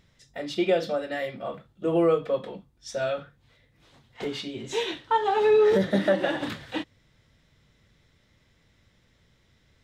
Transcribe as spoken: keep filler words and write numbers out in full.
And she goes by the name of Laura Bubble. So, here she is. Hello!